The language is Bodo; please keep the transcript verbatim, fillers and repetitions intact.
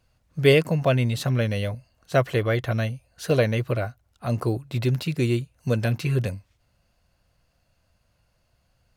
बे कम्पानिनि सामलायनायाव जाफ्लेबाय थानाय सोलायनायफोरा आंखौ दिदोमथि गैयै मोन्दांथि होदों।